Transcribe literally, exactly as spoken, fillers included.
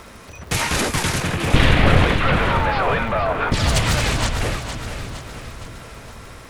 Friendly Predator missile inbound.